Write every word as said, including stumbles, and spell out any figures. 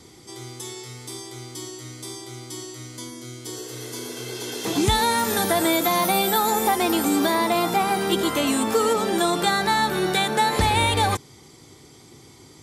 何のため誰のために生まれて生きてゆくのかな。